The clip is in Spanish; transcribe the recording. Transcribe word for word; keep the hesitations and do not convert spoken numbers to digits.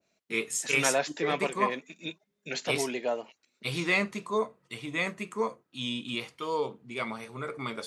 Es, es una es lástima porque no está es, publicado. Es idéntico, es idéntico y, y esto, digamos, es una recomendación